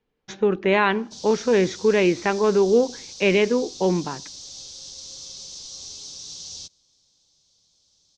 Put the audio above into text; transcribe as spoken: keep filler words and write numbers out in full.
Ikasturtean oso eskura izango dugu eredu on bat.